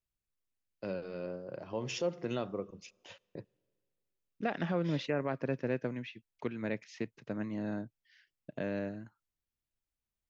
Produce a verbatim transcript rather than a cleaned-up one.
آه هو مش شرط نلعب برقم ستة. لا، نحاول نمشي أربعة تلاتة تلاتة ونمشي بكل المراكز ستة تمانية. آه